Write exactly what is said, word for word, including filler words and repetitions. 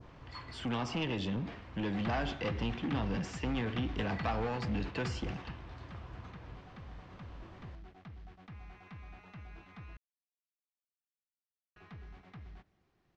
Sous l'Ancien Régime, le village est inclus dans la seigneurie et la paroisse de Tossières.